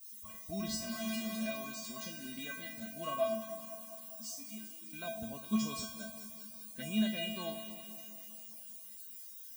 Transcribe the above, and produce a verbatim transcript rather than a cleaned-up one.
भरपूर इस्तेमाल किया गया और इस सोशल मीडिया पे भरपूर आवाज उठाई। इसके लिए बहुत कुछ हो सकता है, कहीं ना कहीं तो